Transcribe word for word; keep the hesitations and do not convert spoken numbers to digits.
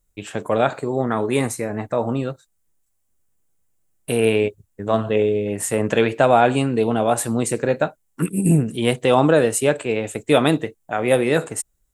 Y recordás que hubo una audiencia en Estados Unidos eh, donde se entrevistaba a alguien de una base muy secreta y este hombre decía que efectivamente había videos que